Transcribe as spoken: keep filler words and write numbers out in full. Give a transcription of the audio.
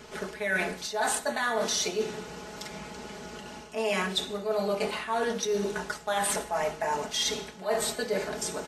preparing just the balance sheet, and we're going to look at how to do a classified balance sheet. What's the difference with